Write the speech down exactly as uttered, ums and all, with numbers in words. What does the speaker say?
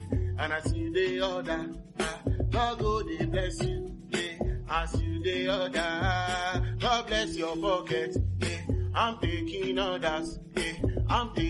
And as you dey order, God go dey bless you. Yeah. As you dey order, God bless your pocket. Yeah. I'm taking orders. Yeah. I'm taking